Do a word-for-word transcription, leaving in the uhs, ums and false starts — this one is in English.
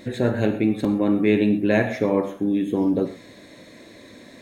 Adults are helping someone wearing black shorts who is on the